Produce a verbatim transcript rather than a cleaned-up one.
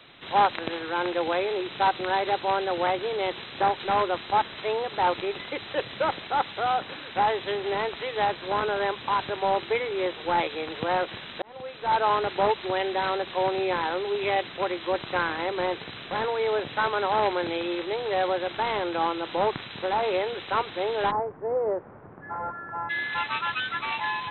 Horses had run away, and he's sitting right up on the wagon and don't know the fuck thing about it. I says, Nancy, that's one of them automobilious wagons. Well, then we got on a boat and went down to Coney Island. We had a pretty good time, and when we was coming home in the evening, there was a band on the boat playing something like this.